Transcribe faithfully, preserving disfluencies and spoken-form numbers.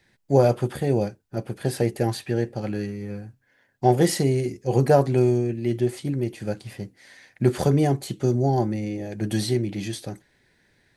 Ouais, à peu près, ouais. À peu près, ça a été inspiré par les. euh, En vrai, c'est regarde le... les deux films et tu vas kiffer. Le premier un petit peu moins, mais euh, le deuxième, il est juste.